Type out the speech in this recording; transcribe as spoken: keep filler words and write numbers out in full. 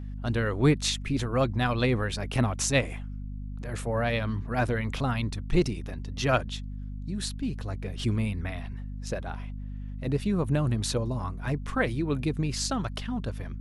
Under which Peter Rugg now labours I cannot say. Therefore I am rather inclined to pity than to judge." "You speak like a humane man," said I, "and if you have known him so long, I pray you will give me some account of him.